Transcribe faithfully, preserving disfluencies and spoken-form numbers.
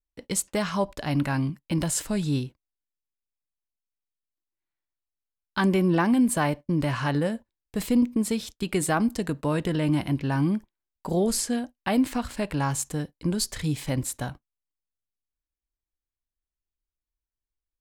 ist der Haupteingang in das Foyer. An den langen Seiten der Halle befinden sich die gesamte Gebäudelänge entlang große, einfach verglaste Industriefenster.